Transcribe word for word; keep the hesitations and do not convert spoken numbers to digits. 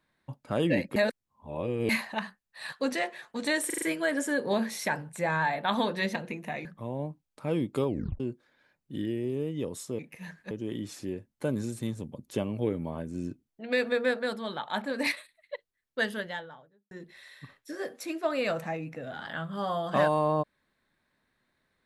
哦，台语对，歌，还有好，我觉得我觉得是因为就是我想家哎，然后我就想听台语哦，台语歌我是也有涉歌。猎一些，但你是听什么江蕙吗？还是没有没有没有没有这么老啊，对不对？不能说人家老，就是就是清风也有台语歌啊，然后还有哦